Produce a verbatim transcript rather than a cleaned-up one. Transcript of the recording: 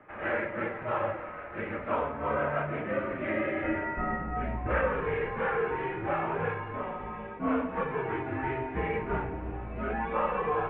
Merry Christmas, sing a song for a Happy New Year. Sing merrily, merrily, loud and strong. Welcome the wintry season. Just follow